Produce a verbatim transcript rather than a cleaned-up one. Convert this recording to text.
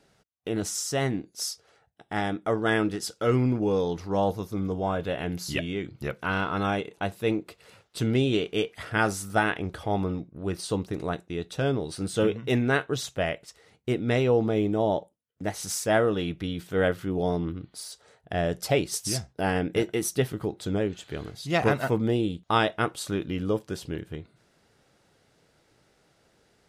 in a sense, um, around its own world rather than the wider M C U. Yep. Yep. Uh, and I, I think, to me, it, it has that in common with something like the Eternals. And so mm-hmm. in that respect, it may or may not necessarily be for everyone's uh, tastes. Yeah. Um, it, it's difficult to know, to be honest. Yeah, but and, for me, I absolutely love this movie.